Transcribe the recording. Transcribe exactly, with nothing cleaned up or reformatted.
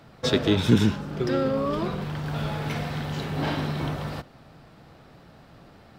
Shaky. Two.